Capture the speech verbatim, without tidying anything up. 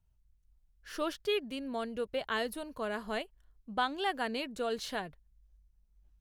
ষষ্ঠীর দিন মণ্ডপে আয়োজন করা হয় বাংলা গানের জলসার